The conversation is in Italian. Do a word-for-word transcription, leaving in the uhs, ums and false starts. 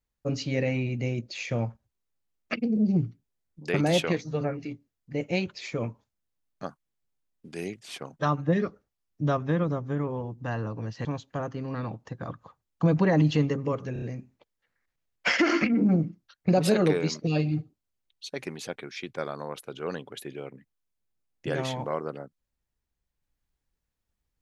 consiglierei The Eight Show. The A me Eight è Show. piaciuto tanti. The Eight Show. Ah, The Eight Show. Davvero, davvero, davvero bella come serie. Sono sparate in una notte, calco. Come pure Alice in the Borderland. Mi sa Davvero l'ho che, vista in... sai che mi sa che è uscita la nuova stagione in questi giorni di Alice in No, Borderland.